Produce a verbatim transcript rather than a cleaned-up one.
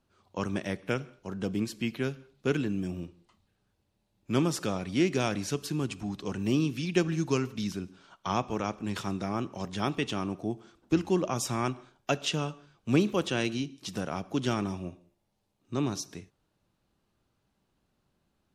और मैं एक्टर और डबिंग स्पीकर बर्लिन में हूँ। नमस्कार, ये गाड़ी सबसे मजबूत और नई वी डब्ल्यू गोल्फ डीजल आप और अपने खानदान और जान पहचानों को बिल्कुल आसान, अच्छा वहीं पहुँचाएगी जिधर आपको जाना हो। नमस्ते।